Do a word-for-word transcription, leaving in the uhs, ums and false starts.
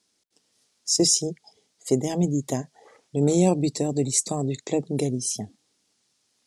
Ceci fait d'Hermedita le meilleur buteur de l'histoire du club galicien.